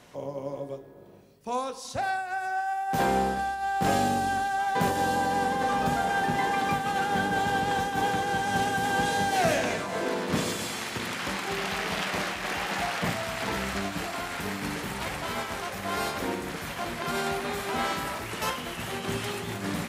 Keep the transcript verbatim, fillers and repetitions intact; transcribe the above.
For sale.